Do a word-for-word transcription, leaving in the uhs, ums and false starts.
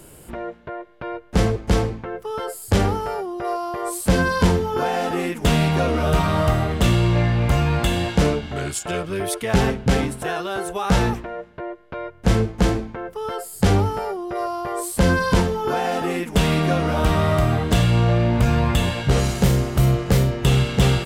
For so long, so long. Where did we go wrong? Mister Blue Sky, please tell us why. For so long, so long. Where did we go wrong?